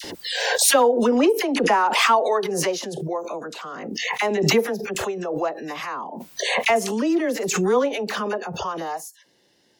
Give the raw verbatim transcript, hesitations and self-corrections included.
So when we think about how organizations work over time and the difference between the what and the how, as leaders, it's really incumbent upon us